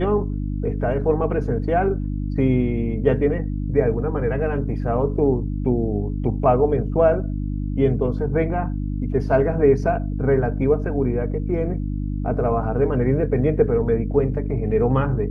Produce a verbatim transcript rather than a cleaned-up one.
está de forma presencial, si ya tienes de alguna manera garantizado tu, tu, tu pago mensual, y entonces vengas y te salgas de esa relativa seguridad que tienes a trabajar de manera independiente, pero me di cuenta que genero más de